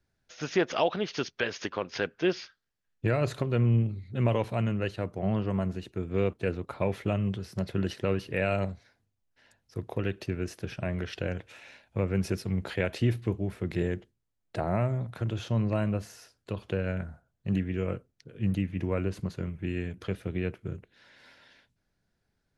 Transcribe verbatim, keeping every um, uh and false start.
das jetzt auch nicht das beste Konzept ist. Ja, es kommt im, immer darauf an, in welcher Branche man sich bewirbt. Ja, so Kaufland ist natürlich, glaube ich, eher so kollektivistisch eingestellt. Aber wenn es jetzt um Kreativberufe geht, da könnte es schon sein, dass doch der Individu Individualismus irgendwie präferiert wird.